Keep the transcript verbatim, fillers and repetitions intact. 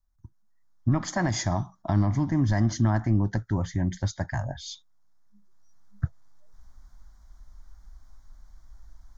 No obstant això, en els últims anys no ha tingut actuacions destacades.